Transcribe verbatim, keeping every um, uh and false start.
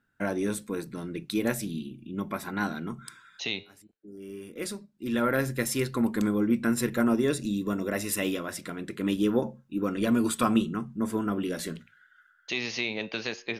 a Dios pues donde quieras y, y no pasa nada, ¿no? Sí, Así que eso, y la verdad es que así es como que me volví tan cercano a Dios y bueno, gracias a ella básicamente que me llevó y bueno, ya me gustó a mí, ¿no? No fue una obligación. sí, sí, sí. Entonces, es-